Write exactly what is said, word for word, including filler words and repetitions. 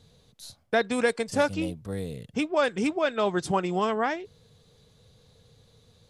That dude at Kentucky, bread. He wasn't. He wasn't over twenty-one, right?